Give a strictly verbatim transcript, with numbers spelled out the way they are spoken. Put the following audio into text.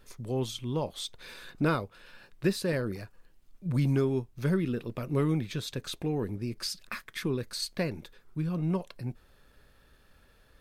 was lost. Now, this area we know very little about. We're only just exploring the ex- actual extent. We are not... En-